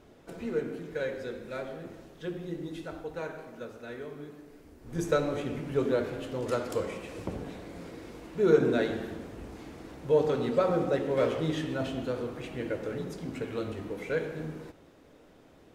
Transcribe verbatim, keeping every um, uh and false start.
Kupiłem kilka egzemplarzy, żeby je mieć na podarki dla znajomych, gdy staną się bibliograficzną rzadkością. Byłem naiwny, bo oto niebawem w najpoważniejszym naszym czasopiśmie katolickim, Przeglądzie Powszechnym,